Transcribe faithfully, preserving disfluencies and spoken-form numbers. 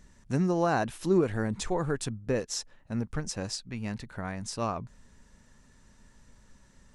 Then the lad flew at her and tore her to bits, and the princess began to cry and sob.